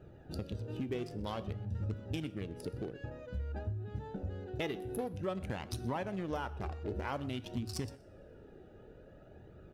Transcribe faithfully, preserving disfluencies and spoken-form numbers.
such as Cubase and Logic with integrated support. Edit full drum tracks right on your laptop without an H D system.